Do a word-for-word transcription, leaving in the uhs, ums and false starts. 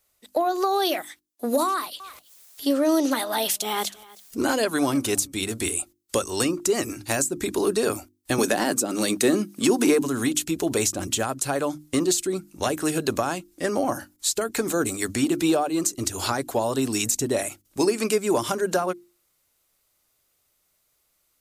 or a lawyer. Why? You ruined my life, Dad. Not everyone gets B two B, but LinkedIn has the people who do. And with ads on LinkedIn, you'll be able to reach people based on job title, industry, likelihood to buy, and more. Start converting your B two B audience into high-quality leads today. We'll even give you a one hundred dollars...